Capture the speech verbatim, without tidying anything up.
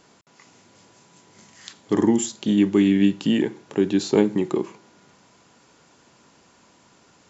русские боевики про десантников